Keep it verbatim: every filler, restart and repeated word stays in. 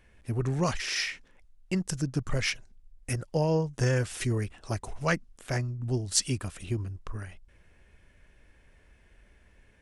They would rush into the depression in all their fury, like white-fanged wolves eager for human prey.